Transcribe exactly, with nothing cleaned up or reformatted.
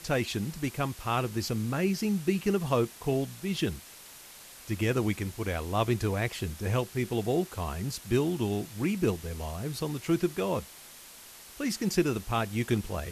to become part of this amazing beacon of hope called Vision. Together we can put our love into action to help people of all kinds build or rebuild their lives on the truth of God. Please consider the part you can play